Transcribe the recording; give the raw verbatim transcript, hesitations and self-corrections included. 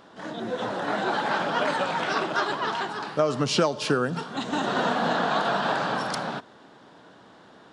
That was Michelle cheering.